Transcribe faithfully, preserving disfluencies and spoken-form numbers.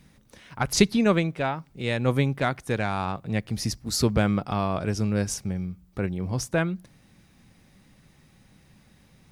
A třetí novinka je novinka, která nějakým si způsobem uh, rezonuje s mým prvním hostem.